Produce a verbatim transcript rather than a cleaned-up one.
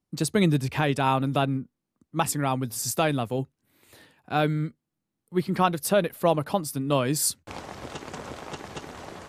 just bringing the decay down and then messing around with the sustain level, um, we can kind of turn it from a constant noise